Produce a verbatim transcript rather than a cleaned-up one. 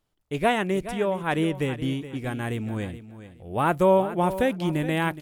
Igayanĩtio harĩ thendi igana rĩmwe. Watho wa bengi nene ya